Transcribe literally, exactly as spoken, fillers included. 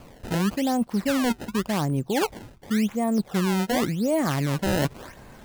단순한 구색 모티브가 아니고 진지한 고민과 이해 안에서